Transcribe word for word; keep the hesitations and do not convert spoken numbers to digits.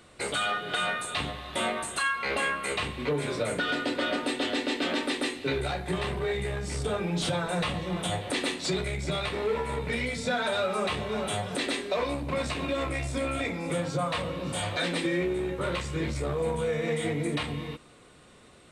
It goes just like this. Like a ray of sunshine, still makes our love be sound. Oh, pursuit of makes the lingers on, and never slips away.